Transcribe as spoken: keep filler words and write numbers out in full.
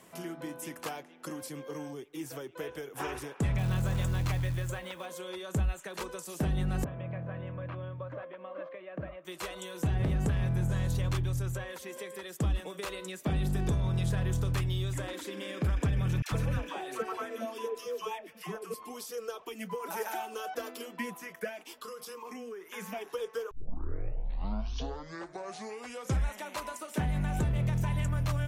Любит тик-так, крутим рулы из вайпепер вроде. Века на заднем на капе, вязание, вожу ее за нас, как будто Сусани. На сами, как за ним мы дуем, босаби, малышка, я занят, ведь я не юзаю. Я знаю, ты знаешь, я выбился, заешь, из тех терек спален. Уверен, не спалишь, ты думал, не шаришь, что ты не юзаешь. Имею пропаль, может, тоже напалишь. Понял, я не вайп, еду с пуси на паниборде. Она так любит тик-так, крутим рулы из вайпепер. Вожу ее за нас, как будто Сусани. На сами, как за ним мы дуем.